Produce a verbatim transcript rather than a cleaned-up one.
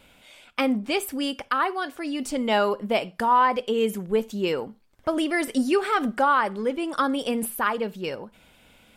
And this week, I want for you to know that God is with you. Believers, you have God living on the inside of you.